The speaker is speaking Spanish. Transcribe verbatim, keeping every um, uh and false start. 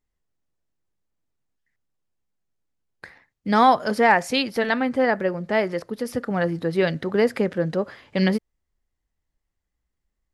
No, o sea, sí, solamente la pregunta es, ya escuchaste como la situación, ¿tú crees que de pronto en una